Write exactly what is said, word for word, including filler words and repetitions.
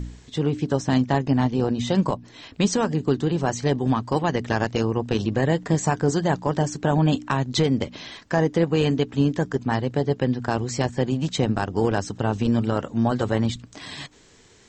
Lui fitosanitar Gennadi Onișenko. Ministrul Agriculturii Vasile Bumacov a declarat Europei Libere că s-a căzut de acord asupra unei agende care trebuie îndeplinită cât mai repede pentru ca Rusia să ridice embargoul asupra vinurilor moldovenești.